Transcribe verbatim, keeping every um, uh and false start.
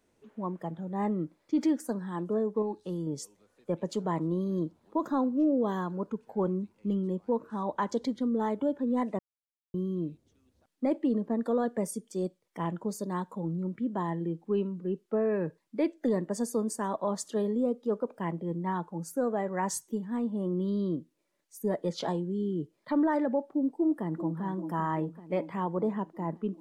ร่วมกันเท่านั้นที่ถูกสังหารด้วยโรคเอสแต่ปัจจุบันนี้พวกเขารู้ว่าหมดทุกคนหนึ่งในพวกเขาอาจจะถูกทำลายด้วยพยาธิดังนี้ในปีหนึ่งพันเก้าร้อยแปดสิบเจ็ดการโฆษณาของยุงพิบาลหรือ Grim Reaper ได้เตือนประชาชนชาวออสเตรเลียเกี่ยวกับการเดินหน้าของเชื้อไวรัสที่ร้ายแรงนี้เชื้อ เอช ไอ วี ทำลายระบบภูมิคุ้มกันของร่างกายและถ้าบ่ได้รับการปิน